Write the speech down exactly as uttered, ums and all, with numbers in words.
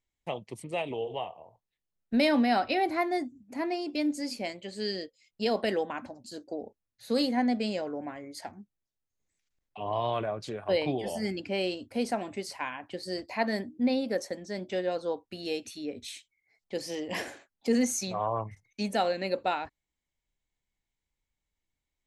场不是在罗马哦。没有没有，因为他那他那一边之前就是也有被罗马统治过，所以他那边也有罗马浴场。哦，了解，好对，酷哦。就是你可以可以上网去查，就是它的那一个城镇就叫做 B A T H，就是就是洗哦，洗澡的那个 bar。